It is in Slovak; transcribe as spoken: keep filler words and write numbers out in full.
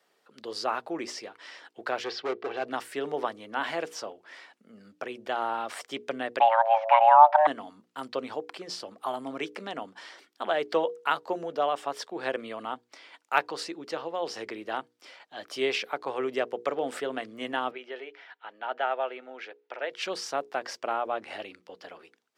do zákulisia, ukáže svoj pohľad na filmovanie, na hercov, pridá vtipné príbehy Anthony Hopkinsom, Alanom Rickmanom, ale aj to, ako mu dala facku Hermiona, ako si uťahoval z Hagrida, tiež ako ho ľudia po prvom filme nenávideli a nadávali mu, že prečo sa tak správa k Harry Potterovi.